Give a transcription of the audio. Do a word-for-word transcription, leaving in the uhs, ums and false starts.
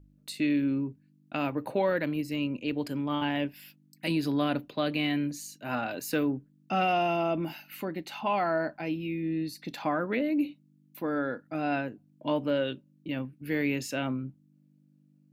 to uh, record. I'm using Ableton Live. I use a lot of plugins. Uh, so um, for guitar, I use Guitar Rig for uh, all the you know various um,